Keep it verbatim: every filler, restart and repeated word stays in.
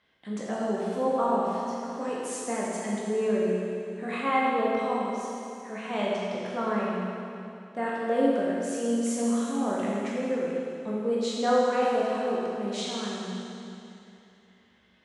And oh, full oft, quite spent and weary, Her hand will pause, her head decline, That labour seems so hard and dreary On which no ray of hope may shine.